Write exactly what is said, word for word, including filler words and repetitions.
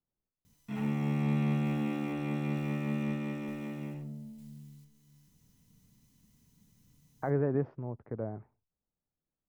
حاجة زي ديس نوت كده يعني.